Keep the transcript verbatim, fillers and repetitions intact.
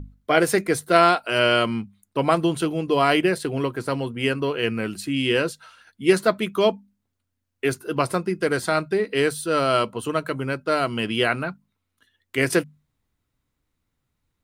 parece que está um, tomando un segundo aire, según lo que estamos viendo en el C E S, y esta pick-up es bastante interesante, es uh, pues una camioneta mediana, que es el